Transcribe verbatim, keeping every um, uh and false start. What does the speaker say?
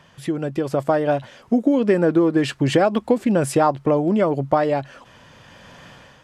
Na terça-feira, o coordenador deste projeto, cofinanciado pela União Europeia,